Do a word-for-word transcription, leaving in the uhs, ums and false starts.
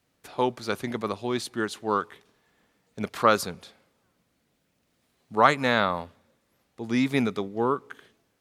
hope as I think about the Holy Spirit's work in the present. Right now, believing that the work